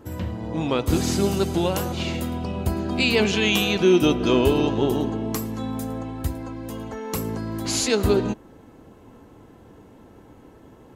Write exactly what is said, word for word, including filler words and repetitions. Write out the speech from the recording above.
Матусю, не плач, я вже їду додому. Сьогодні